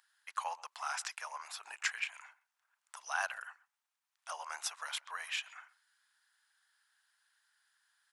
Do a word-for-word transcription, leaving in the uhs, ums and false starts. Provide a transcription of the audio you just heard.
He called the plastic elements of nutrition, the latter elements of respiration.